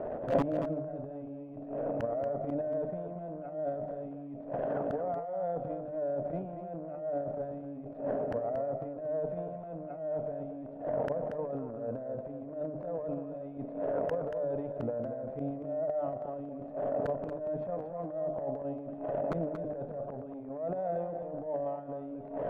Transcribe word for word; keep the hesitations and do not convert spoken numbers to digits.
فيمن هديت وعافنا فيمن عافيت وعافنا فيمن عافيت وعافنا فيمن عافيت وتولنا فيمن توليت وبارك لنا فيما أعطيت وقنا شر ما قضيت إنك تقضي ولا يقضى عليك